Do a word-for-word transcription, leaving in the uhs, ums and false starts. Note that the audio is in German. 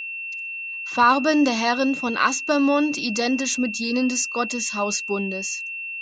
Farben der Herren von Aspermont identisch mit jenen des Gotteshausbundes.